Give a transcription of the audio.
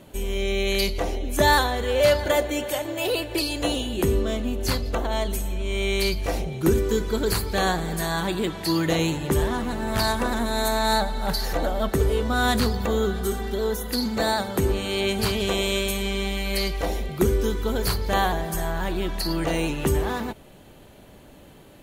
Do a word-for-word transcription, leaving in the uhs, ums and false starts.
జారే ప్రతి కన్నీటిని ఏమని చెప్పాలే గుర్తుకొస్తానా ఎప్పుడైనా నా ప్రేమ నువ్వు గుర్తొస్తున్నావే గుర్తుకొస్తానా ఎప్పుడైనా